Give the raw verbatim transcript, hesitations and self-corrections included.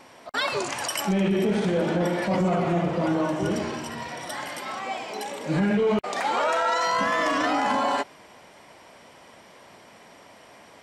May I request you for to come down, please? Hand over.